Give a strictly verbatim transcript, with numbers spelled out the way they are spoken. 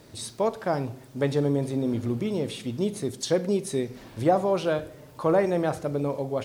spotkań. Będziemy między innymi w Lubinie, w Świdnicy, w Trzebnicy, w Jaworze. Kolejne miasta będą ogłaszane.